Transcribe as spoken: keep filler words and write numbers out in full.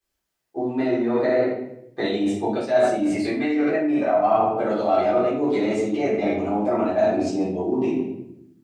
Un mediocre feliz, porque o sea, si, si soy mediocre en mi trabajo, pero todavía lo tengo, quiere decir que de alguna u otra manera estoy siendo útil.